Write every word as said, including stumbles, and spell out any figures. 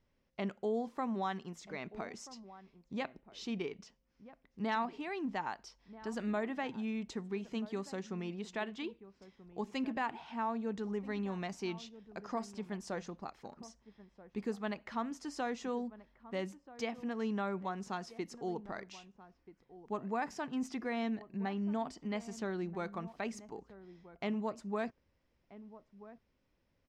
And all from one Instagram post. One Instagram yep, post. She did. Yep. Now, hearing that, now, does it motivate that, you to rethink your social media strategy? Your social media or think strategy? about how you're delivering your message delivering across different social platforms? Different social because when it comes to social, comes there's to social, definitely no one-size-fits-all approach. No one-size-fits-all what works on Instagram what may not necessarily work on Facebook. And what's work and what's work